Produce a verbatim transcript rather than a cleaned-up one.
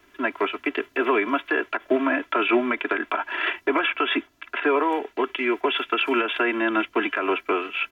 να εκπροσωπείτε. Εδώ είμαστε, τα ακούμε, τα ζούμε κτλ. Εν πάση περιπτώσει, θεωρώ ότι ο Κώστας Τασούλας θα είναι ένας πολύ καλός πρόεδρος.